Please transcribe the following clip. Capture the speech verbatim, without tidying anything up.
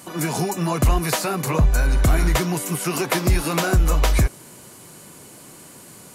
Wir routen, heute waren wir Sampler. Einige mussten zurück in ihre Länder.